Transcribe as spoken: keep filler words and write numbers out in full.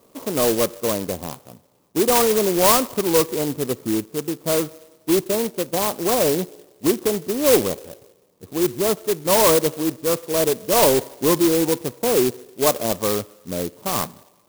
to know what's going to happen. We don't even want to look into the future because we think that that way we can deal with it. If we just ignore it, if we just let it go, we'll be able to face whatever may come.